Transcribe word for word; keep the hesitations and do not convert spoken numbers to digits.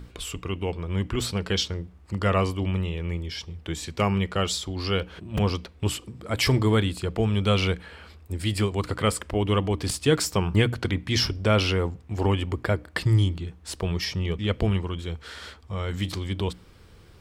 супер удобно. Ну и плюс она, конечно, гораздо умнее нынешней. То есть и там, мне кажется, уже может... Ну, о чем говорить? Я помню даже... Видел вот как раз по поводу работы с текстом. Некоторые пишут даже вроде бы как книги с помощью нее. Я помню, вроде видел видос